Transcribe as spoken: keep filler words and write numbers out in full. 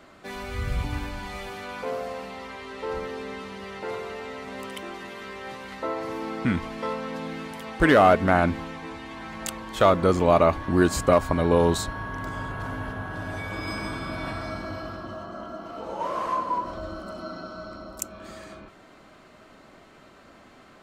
Hmm. Pretty odd, man. Child does a lot of weird stuff on the lows.